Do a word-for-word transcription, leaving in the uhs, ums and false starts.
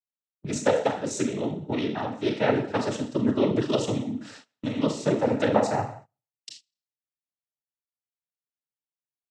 يستفتح بس اليوم ويلعب في كارت خمسة ستة نقاط بيخلصوا من من نص ثلاث أرباع ساعة.